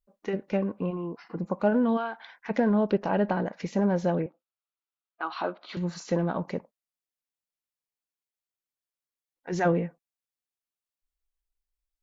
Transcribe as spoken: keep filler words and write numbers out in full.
كان يعني كنت مفكرة ان هو فاكرة ان هو بيتعرض على في سينما الزاوية، لو حابب تشوفه في السينما او كده. زاوية.